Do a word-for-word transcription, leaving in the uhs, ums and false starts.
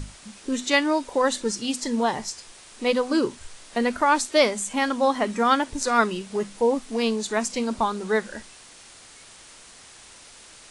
whose general course was east and west, made a loop, and across this Hannibal had drawn up his army with both wings resting upon the river.